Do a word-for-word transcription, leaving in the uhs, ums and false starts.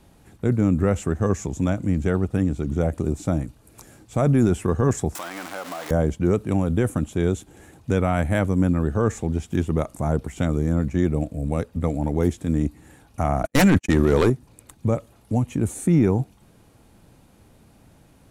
They're doing dress rehearsals, and that means everything is exactly the same. So I do this rehearsal thing and have my guys do it. The only difference is that I have them in the rehearsal just use about five percent of the energy. Don't, don't want to waste any uh, energy, really, but I want you to feel